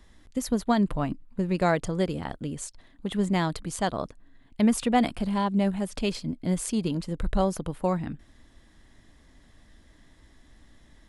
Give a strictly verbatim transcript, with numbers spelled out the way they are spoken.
This was one point, with regard to Lydia at least, which was now to be settled, and Mister Bennet could have no hesitation in acceding to the proposal before him.